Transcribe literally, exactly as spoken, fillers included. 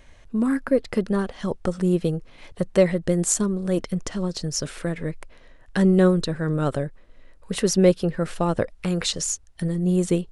Margaret could not help believing that there had been some late intelligence of Frederick, unknown to her mother, which was making her father anxious and uneasy.